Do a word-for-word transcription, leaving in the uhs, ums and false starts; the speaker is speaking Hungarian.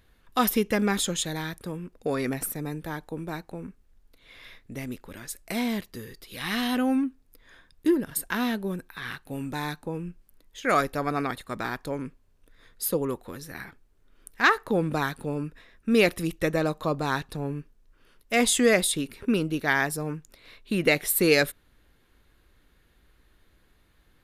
Azt hittem, már sose látom, oly messze ment ákombákom. De mikor az erdőt járom, ül az ágon ákombákom, s rajta van a nagy kabátom. Szólok hozzá. Ákombákom, miért vitted el a kabátom? Eső esik, mindig ázom, hideg szél